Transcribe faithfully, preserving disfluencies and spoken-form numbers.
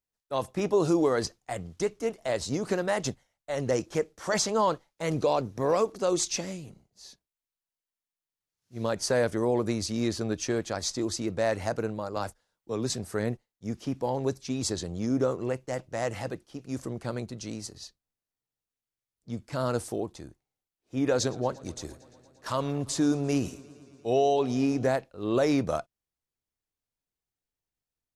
of people who were as addicted as you can imagine, and they kept pressing on, and God broke those chains. You might say, after all of these years in the church, I still see a bad habit in my life. Well, listen, friend, you keep on with Jesus, and you don't let that bad habit keep you from coming to Jesus. You can't afford to. He doesn't want you to. Come to me, all ye that labor